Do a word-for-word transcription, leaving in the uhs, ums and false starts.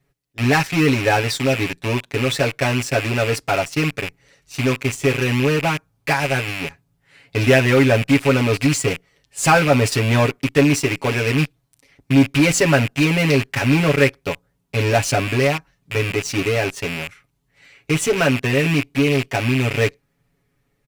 La fidelidad es una virtud que no se alcanza de una vez para siempre, sino que se renueva cada día. El día de hoy la antífona nos dice: sálvame, Señor, y ten misericordia de mí. Mi pie se mantiene en el camino recto. En la asamblea bendeciré al Señor. Ese mantener mi pie en el camino recto